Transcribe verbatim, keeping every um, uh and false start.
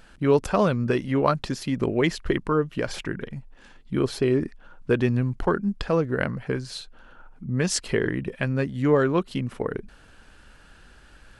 You will tell him that you want to see the waste paper of yesterday. You will say that an important telegram has miscarried and that you are looking for it.